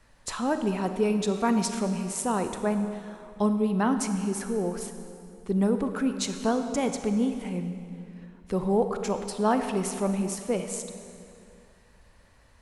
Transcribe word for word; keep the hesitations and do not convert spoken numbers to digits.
Hardly had the angel vanished from his sight when, on remounting his horse, the noble creature fell dead beneath him. The hawk dropped lifeless from his fist.